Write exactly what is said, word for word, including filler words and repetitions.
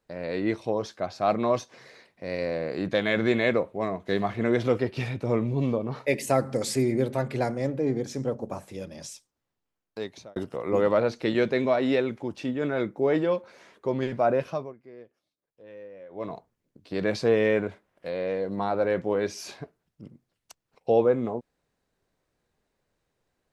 eh, hijos, casarnos eh, y tener dinero. Bueno, que imagino que es lo que quiere todo el mundo, ¿no? Exacto, sí, vivir tranquilamente, vivir sin preocupaciones. Exacto. Lo que pasa es que yo tengo ahí el cuchillo en el cuello con mi pareja porque, eh, bueno, quiere ser eh, madre, pues, joven, ¿no?